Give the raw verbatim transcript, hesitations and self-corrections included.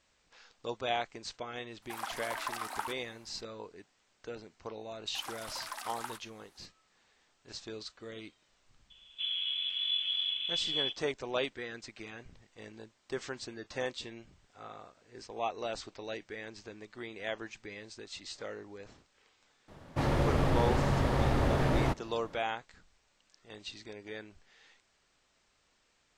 Low back and spine is being tractioned with the band, so it doesn't put a lot of stress on the joints. This feels great. Now she's going to take the light bands again, and the difference in the tension uh, is a lot less with the light bands than the green average bands that she started with. Put them both underneath the lower back, and she's going to again